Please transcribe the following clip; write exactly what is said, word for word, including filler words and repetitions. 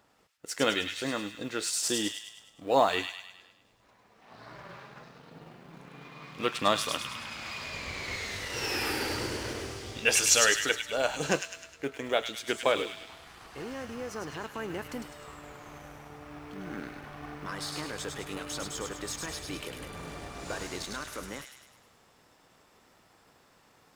It's going to be interesting. I'm interested to see why. It looks nice though. Necessary flip there. Good thing Ratchet's a good pilot. Any ideas on how to find Neftin? Hmm. My scanners are picking up some sort of distress beacon, but it is not from Neftin.